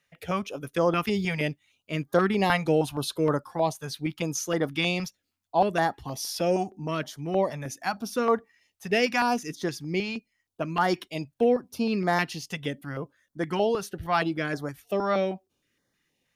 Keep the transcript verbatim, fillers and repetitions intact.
coach of the Philadelphia Union, and thirty-nine goals were scored across this weekend's slate of games. All that plus so much more in this episode. Today, guys, it's just me, the mic, and fourteen matches to get through. The goal is to provide you guys with thorough